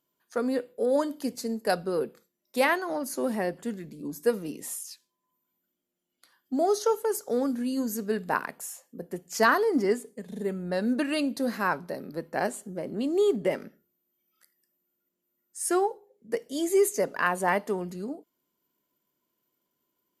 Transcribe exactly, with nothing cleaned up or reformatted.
from your own kitchen cupboard can also help to reduce the waste. Most of us own reusable bags, but the challenge is remembering to have them with us when we need them. So, the easy step, as I told you,